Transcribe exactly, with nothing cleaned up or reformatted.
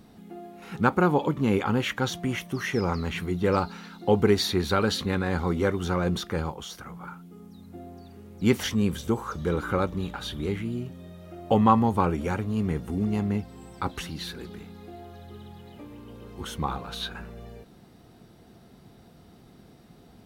Napravo od něj Anežka spíš tušila, než viděla obrysy zalesněného jeruzalémského ostrova. Jitřní vzduch byl chladný a svěží, omamoval jarními vůněmi a přísliby. Usmála se.